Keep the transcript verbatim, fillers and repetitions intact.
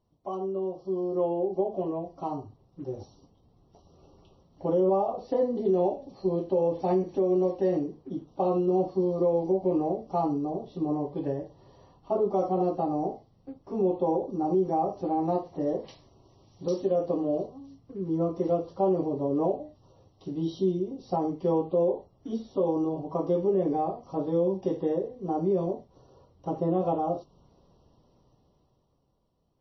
般の風浪ごこの巻です。これは千里の風頭三峡の剣一般の風浪ごこの巻の下の句で、遥か彼方の雲と波が連なってどちらとも見分けがつかぬほどの厳しい山峡と一艘の帆掛け船が風を受けて波を立てながら